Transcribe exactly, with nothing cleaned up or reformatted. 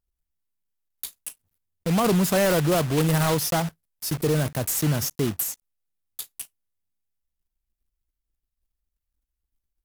Umaru Musa Yar'Adua bụ onye Hausa sitere na Katsina State.